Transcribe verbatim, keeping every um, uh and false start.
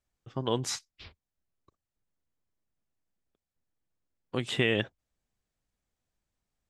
von uns. Okay.